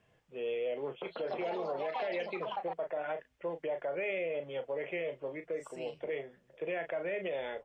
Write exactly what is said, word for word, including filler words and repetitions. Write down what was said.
de algo así, que así algunos de acá ya tienen su propia, propia academia, por ejemplo, viste, hay como sí. tres, tres academias